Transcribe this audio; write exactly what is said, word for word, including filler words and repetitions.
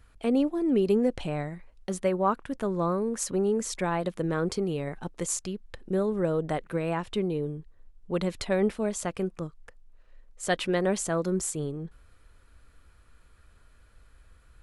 Anyone meeting the pair, as they walked with the long, swinging stride of the mountaineer up the steep mill road that gray afternoon, would have turned for a second look. Such men are seldom seen.